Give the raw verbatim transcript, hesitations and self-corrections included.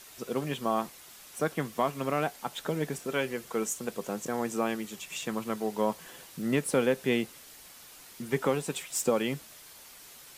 również ma całkiem ważną rolę, aczkolwiek jest to trochę wykorzystany potencjał moim zdaniem i rzeczywiście można było go nieco lepiej wykorzystać w historii.